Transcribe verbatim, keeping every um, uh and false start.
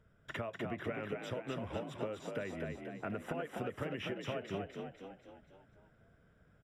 Cup will be crowned at Tottenham Hotspur Stadium, and the fight for the Premiership title